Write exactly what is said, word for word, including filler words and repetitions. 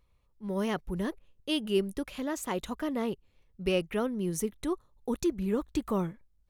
মই আপোনাক এই গে'মটো খেলা চাই থকা নাই। বেকগ্ৰাউণ্ড মিউজিকটো অতি বিৰক্তিকৰ।